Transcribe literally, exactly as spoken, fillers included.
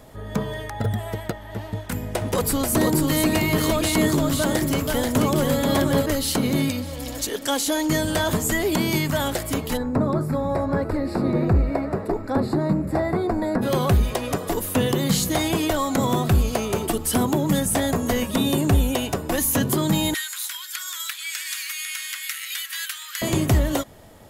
با تو زندگی خوشی خوش وقتی کنارم بشی، چه قشنگ لحظه ای وقتی که نازم کشی. تو قشنگ ترین نگاهی، تو فرشته ای یا ماهی، تو تموم زندگیمی مثل تو نینم خدایی. ای دلو